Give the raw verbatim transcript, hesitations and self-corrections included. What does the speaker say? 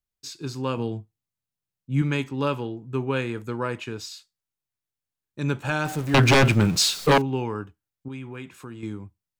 is level. You make level the way of the righteous. In the path of your judgments, O Lord, we wait for you.